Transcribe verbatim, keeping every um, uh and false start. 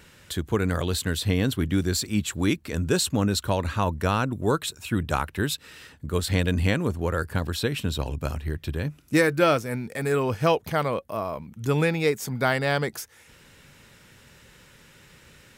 to put in our listeners' hands. We do this each week, and this one is called How God Works Through Doctors. It goes hand in hand with what our conversation is all about here today. Yeah, it does, and, and it'll help kind of um, delineate some dynamics.